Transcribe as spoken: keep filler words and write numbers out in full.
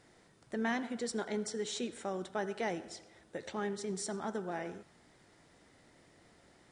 The man who does not enter the sheepfold by the gate, but climbs in some other way,